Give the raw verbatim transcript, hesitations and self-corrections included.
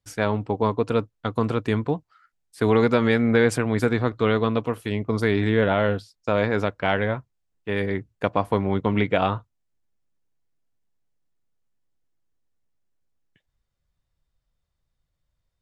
sea un poco a, contra- a contratiempo, seguro que también debe ser muy satisfactorio cuando por fin conseguís liberar, ¿sabes? Esa carga que capaz fue muy complicada.